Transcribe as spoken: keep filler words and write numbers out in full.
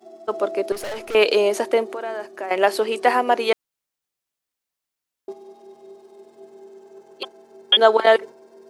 porque tú sabes que en esas temporadas caen las hojitas amarillas. Una buena